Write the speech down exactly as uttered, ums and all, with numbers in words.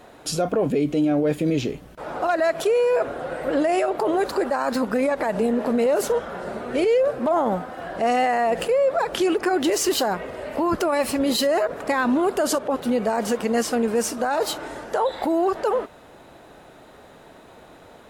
Vocês aproveitem a U F M G. Olha, aqui leiam com muito cuidado o guia acadêmico mesmo. E, bom, é que aquilo que eu disse já. Curtam a U F M G, tem muitas oportunidades aqui nessa universidade. Então, curtam.